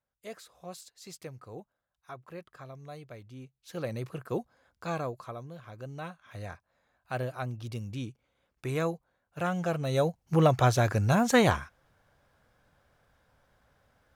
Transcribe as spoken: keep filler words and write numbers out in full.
एक्स-हस्ट सिस्टेमखौ आपग्रेद खालामनाय बायदि सोलायनायफोरखौ काराव खालामनो हागोन ना हाया आरो आं गिदों दि बेयाव रां गारनायाव मुलाम्फा जागोन ना जाया।